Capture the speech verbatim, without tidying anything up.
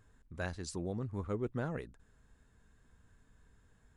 That is the woman who Herbert married.